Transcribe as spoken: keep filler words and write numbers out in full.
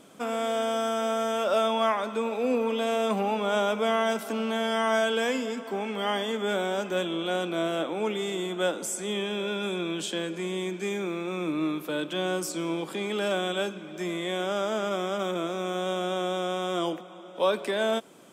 وعد أولاهما بعثنا عليكم عبادا لنا أولي بأس شديد فجاسوا خلال الديار وكان